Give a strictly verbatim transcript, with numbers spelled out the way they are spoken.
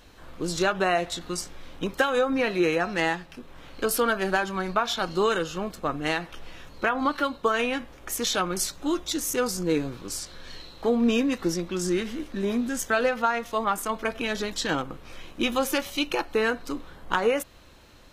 os diabéticos. Então eu me aliei à Merck, eu sou na verdade uma embaixadora junto com a Merck, para uma campanha que se chama Escute Seus Nervos, com mímicos, inclusive, lindos, para levar a informação para quem a gente ama. E você fique atento a esse